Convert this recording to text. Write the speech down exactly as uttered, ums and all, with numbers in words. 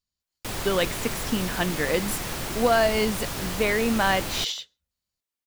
the like sixteen hundreds was very much